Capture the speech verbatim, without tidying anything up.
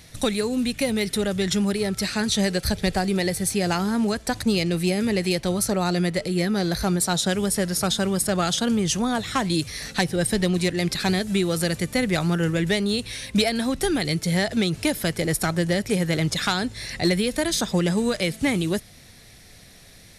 قل يوم بكامل ترى بالجمهورية امتحان شهادة ختم التعليم الأساسي العام والتقنية النوفيام الذي يتواصل على مدى أيام الخامس عشر والسادس عشر والسابع عشر من جوان الحالي، حيث أفاد مدير الامتحانات بوزارة التربية عمر البلباني بأنه تم الانتهاء من كافة الاستعدادات لهذا الامتحان الذي يترشح له اثنان